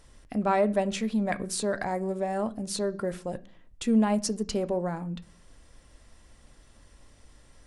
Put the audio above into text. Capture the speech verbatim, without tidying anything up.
and by adventure he met with Sir Aglovale and Sir Griflet, two knights of the Table Round.